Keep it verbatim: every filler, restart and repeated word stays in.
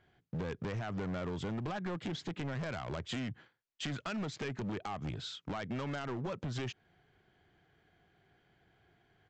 that they have their medals, and the black girl keeps sticking her head out. Like she, she's unmistakably obvious. Like no matter what position.